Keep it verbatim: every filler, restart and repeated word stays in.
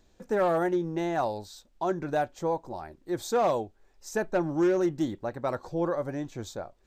if there are any nails under that chalk line. If so, set them really deep, like about a quarter of an inch or so.